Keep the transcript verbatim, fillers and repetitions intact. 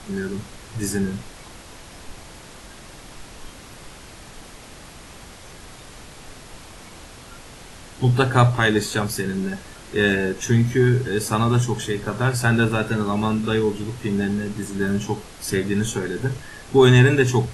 düşünüyorum dizinin. Mutlaka paylaşacağım seninle. E, çünkü e, sana da çok şey katar. Sen de zaten zamanda yolculuk filmlerini, dizilerini çok sevdiğini söyledin. Bu önerin de çok